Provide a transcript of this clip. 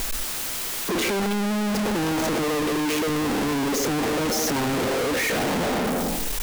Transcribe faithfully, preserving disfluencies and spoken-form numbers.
The train is the location on the southwest side of Charlotte.